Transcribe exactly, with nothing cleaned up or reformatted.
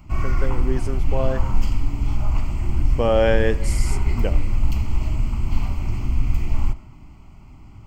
different thing, reasons why. But no.